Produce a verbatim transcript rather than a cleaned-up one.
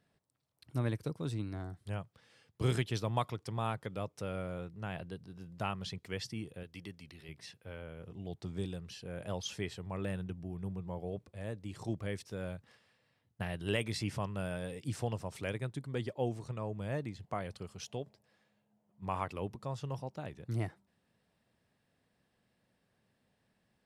dan wil ik het ook wel zien. Uh. Ja, bruggetje is dan makkelijk te maken dat uh, nou ja, de, de, de dames in kwestie, uh, Diede Diederichs, uh, Lotte Willems, uh, Els Visser, Marlene de Boer, noem het maar op. Hè. Die groep heeft uh, nou ja, de legacy van uh, Yvonne van Vlerken natuurlijk een beetje overgenomen. Hè. Die is een paar jaar terug gestopt. Maar hardlopen kan ze nog altijd. Hè. Ja.